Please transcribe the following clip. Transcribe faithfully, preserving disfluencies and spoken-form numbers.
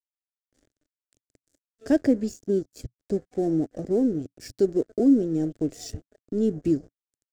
Как объяснить тупому Роме, чтобы он меня больше не бил?